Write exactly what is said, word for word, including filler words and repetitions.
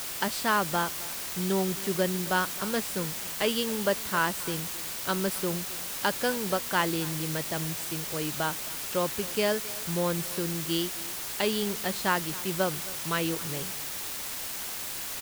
ꯑꯁꯥꯕ, ꯅꯣꯡ ꯆꯨꯒꯟꯕ ꯑꯃꯁꯨꯡ ꯑꯏꯪꯕ ꯊꯥꯁꯤꯡ ꯑꯃꯁꯨꯡ ꯑꯀꯪꯕ ꯀꯥꯂꯦꯟꯒꯤ ꯃꯇꯝꯁꯤꯡ ꯑꯣꯏꯕ ꯇ꯭ꯔꯣꯄꯤꯀꯦꯜ ꯃꯣꯟꯁꯨꯟꯒꯤ ꯑꯏꯪ ꯑꯁꯥꯒꯤ ꯐꯤꯚꯝ ꯃꯥꯢꯌꯣꯛꯅꯩ꯫